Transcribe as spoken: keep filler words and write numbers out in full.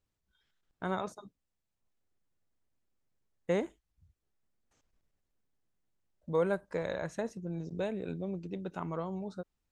انا اصلا ايه، بقول لك اساسي بالنسبه لي الالبوم الجديد بتاع مروان موسى.